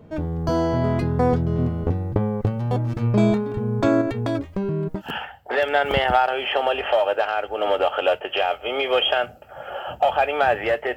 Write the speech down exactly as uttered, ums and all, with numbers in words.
ضمناً محورهای شمالی فاقد هر گونه مداخلات جوی می باشند. آخرین وضعیت